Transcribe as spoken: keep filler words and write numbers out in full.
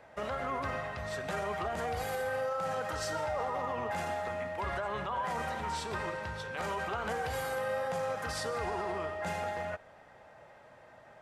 Una luz en el planeta Sol, no importa el norte y el sur, en el planeta Sol.